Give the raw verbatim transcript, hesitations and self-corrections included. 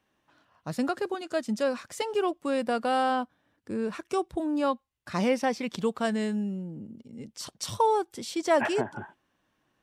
아, 생각해보니까 진짜 학생기록부에다가 그 학교폭력 가해 사실 기록하는 첫, 첫 시작이